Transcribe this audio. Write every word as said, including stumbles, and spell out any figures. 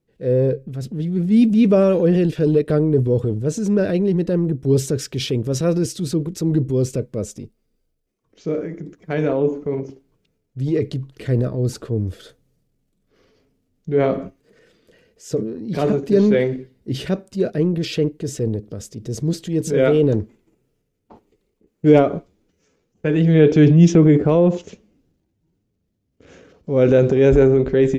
Äh, was, wie, wie, wie war eure vergangene Woche? Was ist mir eigentlich mit deinem Geburtstagsgeschenk? Was hattest du so zum Geburtstag, Basti? Es ergibt keine Auskunft. Wie ergibt keine Auskunft? Ja. So, ich habe dir, hab dir ein Geschenk gesendet, Basti. Das musst du jetzt ja. erwähnen. Ja. Das hätte ich mir natürlich nie so gekauft. Weil der Andreas ja so ein crazy